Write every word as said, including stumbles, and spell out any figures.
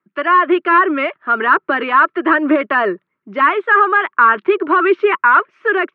उत्तराधिकार में हमरा पर्याप्त धन भेटल, जाहिसँ हमर आर्थिक भविष्य आब सुरक्षित